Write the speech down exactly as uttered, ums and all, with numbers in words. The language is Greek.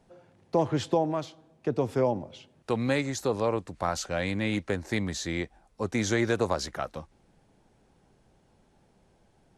τον Χριστό μας και τον Θεό μας. Το μέγιστο δώρο του Πάσχα είναι η υπενθύμηση ότι η ζωή δεν το βάζει κάτω.